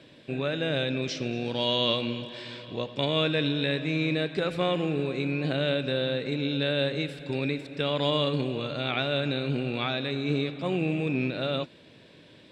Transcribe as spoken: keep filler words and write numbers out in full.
ولا نشورا وقال الذين كفروا إن هذا إلا إفك افتراه وأعانه عليه قوم آخر